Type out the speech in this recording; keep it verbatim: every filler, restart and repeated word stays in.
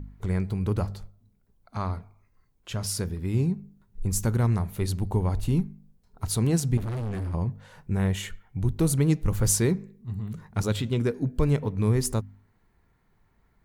klientům dodat. A čas se vyvíjí, Instagram nám facebookovatí a co mě zbývá jiného, než buď to změnit profesi mm-hmm. a začít někde úplně od nuly stát